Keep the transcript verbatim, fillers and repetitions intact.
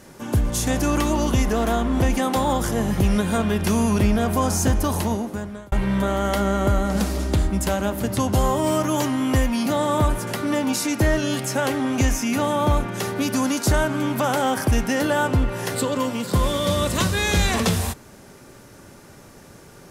چه دروغی دارم بگم آخه این همه دوری نه واسه تو خوبه. نه من طرف تو بارون نمیاد، نمیشی دلتنگ زیاد، میدونی چند وقت دلم تو رو میخواد.